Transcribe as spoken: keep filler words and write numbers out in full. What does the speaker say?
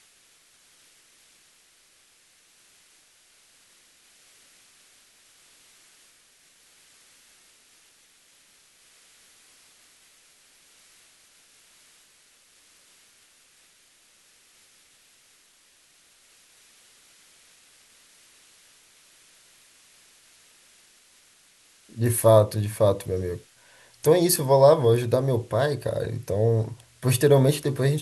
De fato, de fato, meu amigo. Então é isso, eu vou lá, vou ajudar meu pai, cara. Então, posteriormente, depois a gente